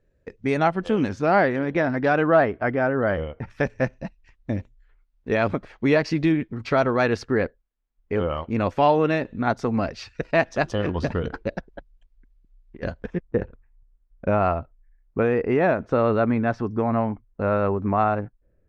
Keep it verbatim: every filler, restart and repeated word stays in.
Be an opportunist. All right. And again, I got it right. I got it right. Yeah. Yeah. We actually do try to write a script. It, yeah. You know, following it, not so much. It's a terrible script. Yeah. Yeah. Uh, but yeah, so I mean, that's what's going on uh, with my